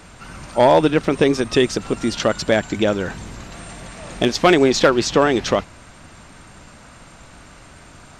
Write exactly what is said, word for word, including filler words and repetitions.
all the different things it takes to put these trucks back together. And it's funny when you start restoring a truck,